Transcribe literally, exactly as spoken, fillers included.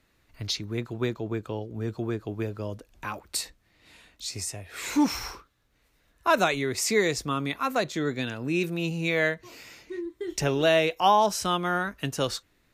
And she wiggle, wiggle, wiggle, wiggle, wiggle, wiggled out. She said, "Whew, I thought you were serious, Mommy. I thought you were going to leave me here to lay all summer until